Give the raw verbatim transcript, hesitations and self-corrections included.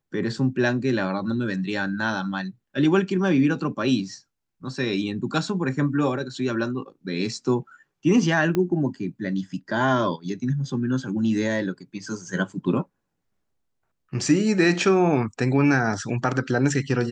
pero es un plan que la verdad no me vendría nada mal. Al igual que irme a vivir a otro país. No sé, y en tu caso, por ejemplo, ahora que estoy hablando de esto, ¿tienes ya algo como que planificado? ¿Ya tienes más o menos alguna idea de lo que piensas hacer a futuro? Sí, de hecho, tengo unas, un par de planes que quiero